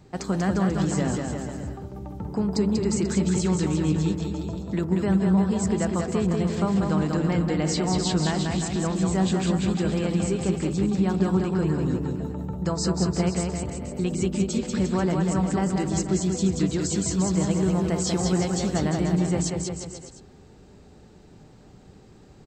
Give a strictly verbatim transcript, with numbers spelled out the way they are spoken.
Patronat dans le viseur. Compte tenu de ces prévisions de l'Unédic, le gouvernement risque d'apporter une réforme dans le domaine de l'assurance chômage puisqu'il envisage aujourd'hui de réaliser quelques dix milliards d'euros d'économies. Dans ce contexte, l'exécutif prévoit la mise en place de dispositifs de durcissement des réglementations relatives à l'indemnisation.